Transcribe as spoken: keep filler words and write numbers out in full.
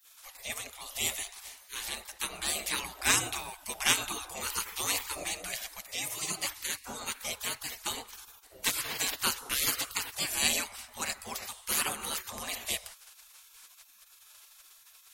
Devo inclusive a gente também dialogando, cobrando algumas ações também do Executivo e o decreto aqui, que é a questão destas praias de Casteveio, o recurso para o nosso município.